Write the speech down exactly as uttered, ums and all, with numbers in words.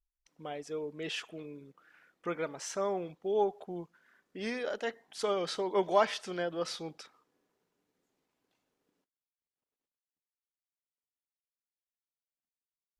mas eu mexo com programação um pouco e até sou, sou, eu gosto, né, do assunto.